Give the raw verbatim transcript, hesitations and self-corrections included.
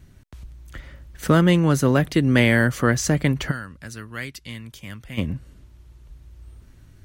Fleming was elected mayor for a second term as a write-in campaign.